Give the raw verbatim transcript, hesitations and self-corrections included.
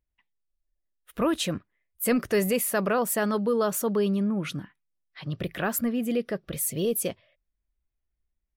Впрочем, тем, кто здесь собрался, оно было особо и не нужно. Они прекрасно видели, как при свете